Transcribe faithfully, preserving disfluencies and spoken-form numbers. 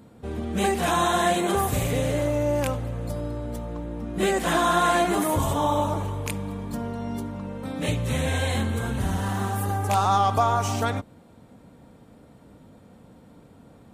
Make I no fail, make I no fall, make them no laugh. Baba shine.